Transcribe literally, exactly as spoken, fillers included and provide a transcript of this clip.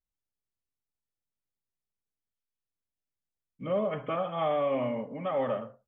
No, está a una hora.